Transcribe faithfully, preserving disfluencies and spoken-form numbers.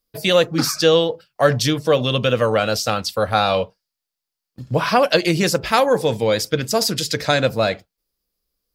I feel like we still are due for a little bit of a renaissance for how, how he has a powerful voice, but it's also just a kind of like